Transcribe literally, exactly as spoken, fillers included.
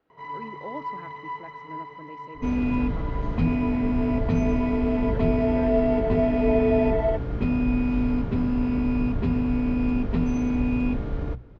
Or you also have to be flexible enough when they say